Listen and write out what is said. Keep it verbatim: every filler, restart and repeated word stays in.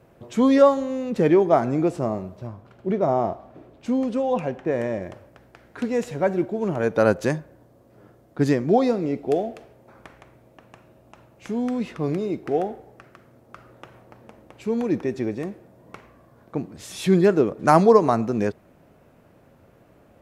주형 재료가 아닌 것은, 자, 우리가 주조할 때 크게 세 가지를 구분하라 했다, 알았지? 그지? 모형이 있고, 주형이 있고, 주물이 있댔지, 그지? 그럼 쉬운 예를 들어, 나무로 만든 내